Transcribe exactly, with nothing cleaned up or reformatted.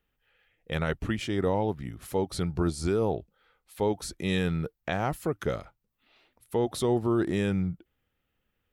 And I appreciate all of you, folks in Brazil, folks in Africa, folks over in